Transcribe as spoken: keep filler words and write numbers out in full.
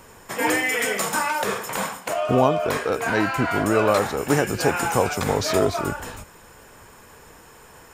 One thing that made people realize that we had to take the culture more seriously